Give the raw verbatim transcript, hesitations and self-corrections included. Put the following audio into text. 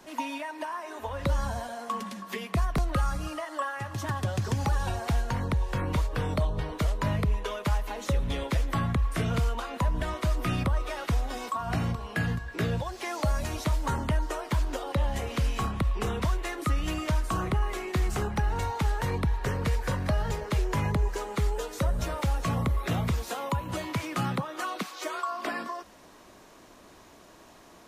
Thì em đã yêu vội vàng, vì cả tương lai nên là em cha nợ cứu mang. Một nụ hồng thơm ngây đôi vai phải chịu nhiều gánh vác, giờ mang thêm đau thương vì bói keo phũ phàng. Người muốn kêu ai trong màn đêm tối tăm ở đây, người muốn tìm gì ở dưới đây vì giúp ai. Đừng đến khóc cắn tình em cầm nước xót cho chồng, lòng sao anh quên đi và bỏ nhóc cho em một.